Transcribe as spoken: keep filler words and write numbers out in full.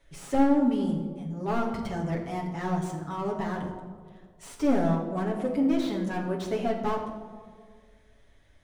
So mean, and longed to tell their Aunt Allison all about it. Still, one of the conditions on which they had bought